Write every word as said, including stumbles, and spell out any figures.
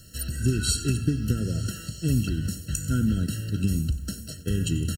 This is Big Brother. Angie, I'm Mike again. Angie.